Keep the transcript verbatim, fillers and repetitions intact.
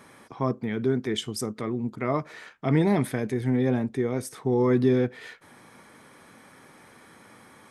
hatni a döntéshozatalunkra, ami nem feltétlenül jelenti azt, hogy